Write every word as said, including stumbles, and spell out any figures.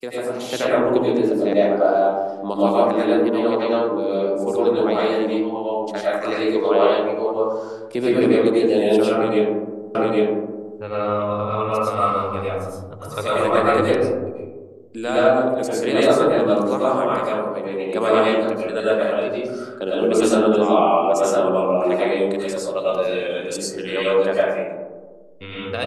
كده في الشارع ممكن يلتزم بقى مطلع كده هنا وهنا وفرن معين دي هو مش عارف تلاقي جوه معين جوه كبر جامد جدا يعني شهر مليون مليون ده انا اول مره اسمع عن كده اساسا لا الاسكندريه اصلا لما بطلعها مع الجامعه يعني كده ده عادي كان مثلا نطلع مثلا ولا حاجه يمكن يحصل صداقات اسكندريه ولا فيها ده